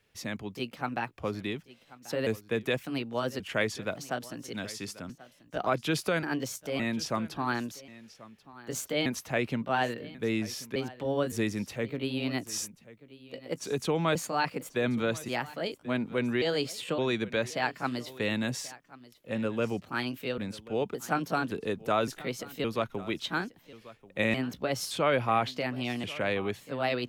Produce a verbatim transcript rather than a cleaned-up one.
sample did come back positive. Come back so there, there definitely was a trace of that substance in her system. But I just don't understand sometimes the stance taken by these these boards, these integrity units. It's it's almost like it's them versus the athlete. When when really surely the best outcome is fairness and a level playing field in sport. But sometimes it, it does, Chris. It feels like a witch hunt, and we're so harsh down here in Australia with the way we